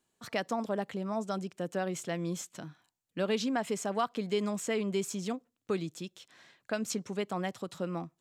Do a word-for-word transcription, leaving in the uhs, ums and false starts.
qu'attendre la clémence d'un dictateur islamiste. Le régime a fait savoir qu'il dénonçait une décision politique, comme s'il pouvait en être autrement.